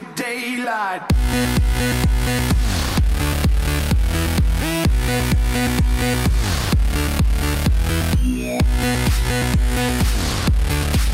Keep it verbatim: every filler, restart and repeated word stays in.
Daylight.